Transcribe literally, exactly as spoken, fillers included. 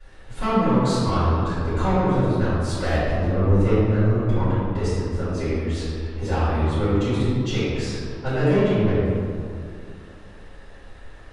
Falrog smiled. The cold was now spread, and they were within an unimportant distance of his ears. His eyes were reduced to chinks, and their edging ring